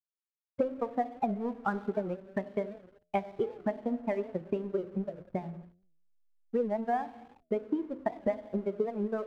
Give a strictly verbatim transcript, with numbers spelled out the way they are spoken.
Stay focused and move on to the next question, as each question carries the same weight in the exam. Remember, the key to success in the Duolingo